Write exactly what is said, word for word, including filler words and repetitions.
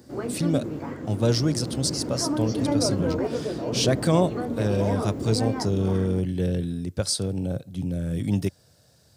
Le film, on va jouer exactement ce qui se passe dans les trois personnages. Chacun euh, représente euh, les, les personnes d'une une des